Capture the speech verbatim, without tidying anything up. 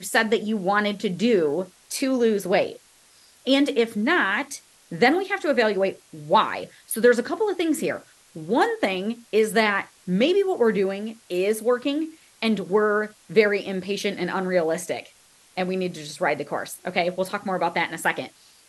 said that you wanted to do to lose weight? And if not, then we have to evaluate why. So there's a couple of things here. One thing is that maybe what we're doing is working and we're very impatient and unrealistic, and we need to just ride the course. Okay, we'll talk more about that in a second.